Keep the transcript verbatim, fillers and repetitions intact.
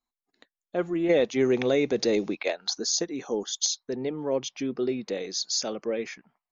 Every year during Labor Day weekend the city hosts the Nimrod Jubilee Days celebration.